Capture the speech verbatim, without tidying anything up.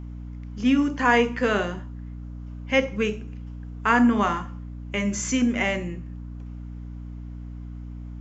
Liu Thai Ker, Hedwig Anuar and Sim Ann.